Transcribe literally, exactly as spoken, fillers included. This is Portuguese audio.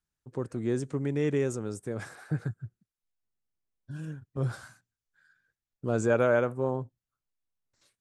pro português e pro mineirês ao mesmo tempo. Mas era, era bom.